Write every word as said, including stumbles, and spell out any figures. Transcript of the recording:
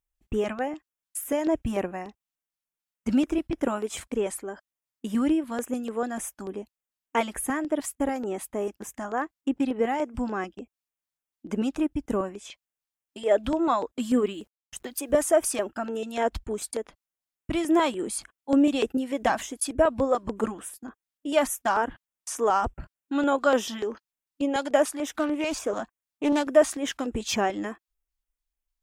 Первая. Сцена первая. Дмитрий Петрович в креслах. Юрий возле него на стуле. Александр в стороне стоит у стола и перебирает бумаги. Дмитрий Петрович. «Я думал, Юрий, что тебя совсем ко мне не отпустят. Признаюсь, умереть, не видавши тебя, было бы грустно. Я стар, слаб, много жил. Иногда слишком весело, иногда слишком печально.